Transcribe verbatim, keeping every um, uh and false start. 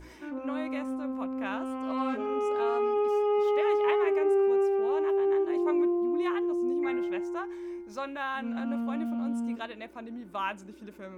neue Gäste im Podcast. Und ähm, ich stelle euch einmal ganz kurz vor nacheinander. Ich fange mit Julia an, das ist nicht meine Schwester, sondern eine Freundin von uns, die gerade in der Pandemie wahnsinnig viele Filme